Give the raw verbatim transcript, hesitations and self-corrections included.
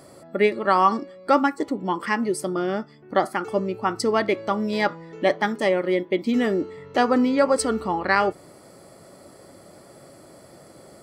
เรียกร้องก็มักจะถูกมองข้ามอยู่เสมอเพราะสังคมมีความเชื่อว่าเด็กต้องเงียบและตั้งใจเรียนเป็นที่หนึ่งแต่วันนี้เยาวชนของเรา